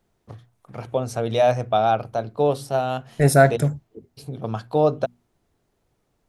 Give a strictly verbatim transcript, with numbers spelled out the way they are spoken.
responsabilidades de pagar tal cosa, de Exacto. la mascota.